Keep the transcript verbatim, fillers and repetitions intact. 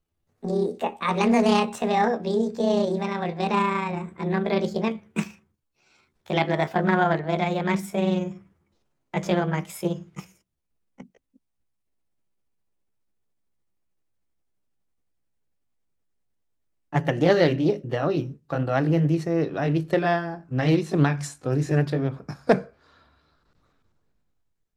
Y que- hablando de H B O, vi que iban a volver a- al nombre original, que la plataforma va a volver a llamarse H B O Max, sí. Hasta el día de hoy, día- de hoy, cuando alguien dice, ay, ¿viste la...? Nadie dice Max, todos dicen H B O.